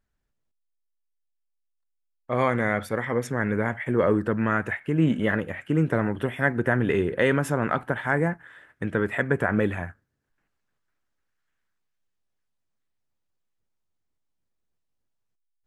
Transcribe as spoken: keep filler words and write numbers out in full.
اه انا بصراحة بسمع ان دهب حلو قوي. طب ما تحكي لي، يعني احكي لي انت لما بتروح هناك بتعمل ايه، ايه مثلا اكتر حاجة انت بتحب تعملها؟